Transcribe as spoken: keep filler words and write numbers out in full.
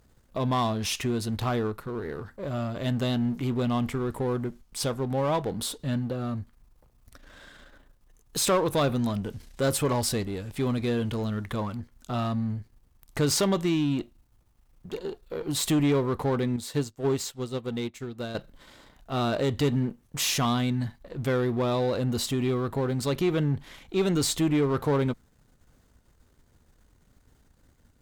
homage to his entire career. Uh, and then he went on to record several more albums. And um, start with Live in London. That's what I'll say to you if you want to get into Leonard Cohen. Um, 'cause some of the uh, studio recordings, his voice was of a nature that uh, it didn't shine very well in the studio recordings. Like even even the studio recording of